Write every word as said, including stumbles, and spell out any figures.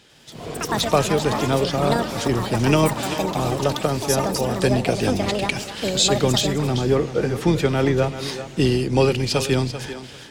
Espacios destinados a cirugía menor, a lactancia o a técnicas diagnósticas. Se consigue una mayor eh, funcionalidad y modernización